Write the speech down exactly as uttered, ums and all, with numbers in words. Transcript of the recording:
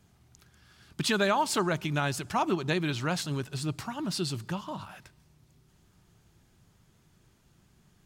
But you know, they also recognize that probably what David is wrestling with is the promises of God.